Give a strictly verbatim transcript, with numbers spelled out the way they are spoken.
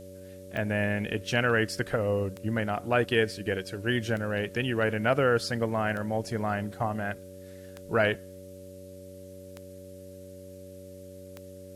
and then it generates the code. You may not like it, so you get it to regenerate. Then you write another single line or multi-line comment, right?